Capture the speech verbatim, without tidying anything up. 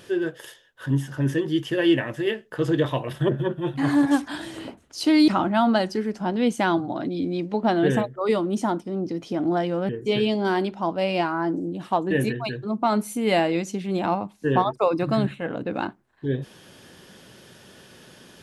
这个很很神奇，提了一两次，哎，咳嗽就好了。确实，场上吧，就是团队项目，你你不可能像对游泳，你想停你就停了，有的对对接应啊，你跑位啊，你好的机会你不对对对能放弃啊，尤其是你要防对守就更对是了，对吧？对。